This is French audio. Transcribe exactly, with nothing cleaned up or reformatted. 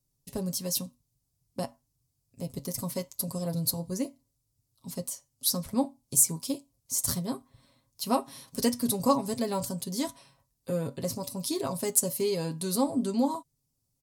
J'ai pas de motivation. Bah, bah peut-être qu'en fait, ton corps il a besoin de se reposer. En fait, tout simplement. Et c'est ok, c'est très bien. Tu vois ? Peut-être que ton corps, en fait, là, il est en train de te dire euh, laisse-moi tranquille, en fait, ça fait euh, deux ans, deux mois,